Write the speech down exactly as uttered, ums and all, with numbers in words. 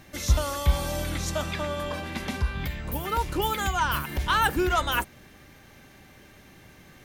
このコーナーはアフロマ